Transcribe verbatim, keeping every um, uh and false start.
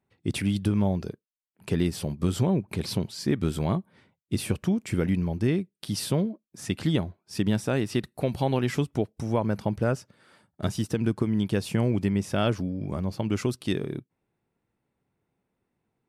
et tu lui demandes quel est son besoin ou quels sont ses besoins. Et surtout, tu vas lui demander qui sont ses clients. C'est bien ça, essayer de comprendre les choses pour pouvoir mettre en place un système de communication ou des messages ou un ensemble de choses qui...